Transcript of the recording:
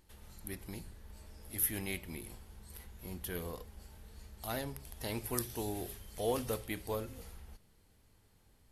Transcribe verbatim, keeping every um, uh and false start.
with me if you need me. And uh, I am thankful to all the people